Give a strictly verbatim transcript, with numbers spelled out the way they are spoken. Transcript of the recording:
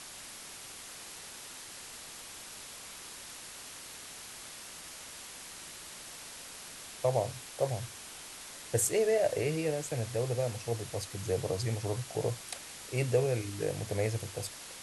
طبعا طبعا. بس ايه بقى، ايه هي مثلا الدولة بقى مشهورة بالباسكت زي البرازيل مشهورة بالكورة؟ ايه الدولة المتميزة في الباسكت؟